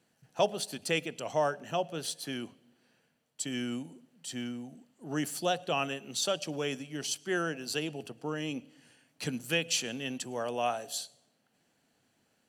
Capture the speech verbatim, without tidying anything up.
Help us to take it to heart and help us to, to, to reflect on it in such a way that your Spirit is able to bring conviction into our lives.